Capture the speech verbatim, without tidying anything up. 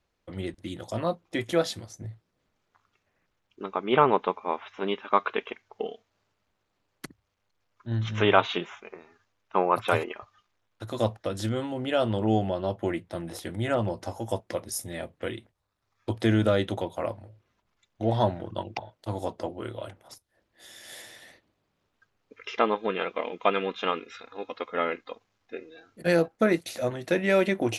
見れていいのかなっていう気はしますね。なんかミラノとかは普通に高くて結構きついらしいですね。友達はや。高かった。自分もミラノ、ローマ、ナポリ行ったんですよ。ミラノは高かったですね、やっぱり。ホテル代とかからも。ご飯もなんか高かった覚えがあります。北の方にあるからお金持ちなんですよね。他と比べると。全然。いや、やっぱりあのイタリアは結構